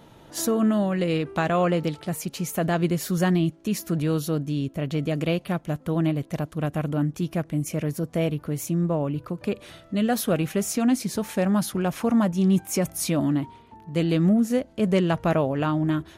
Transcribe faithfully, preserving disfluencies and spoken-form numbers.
Sono le parole del classicista Davide Susanetti, studioso di tragedia greca, Platone, letteratura tardoantica, pensiero esoterico e simbolico, che nella sua riflessione si sofferma sulla forma di iniziazione delle muse e della parola, una